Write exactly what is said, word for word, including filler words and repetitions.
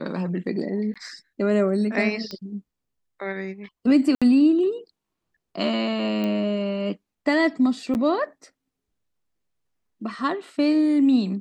انا بحب الفكره دي. طب انا اقول لك انا عايش. حاجة. وريني. طب انتي قولي لي آه... ثلاث مشروبات بحرف الميم.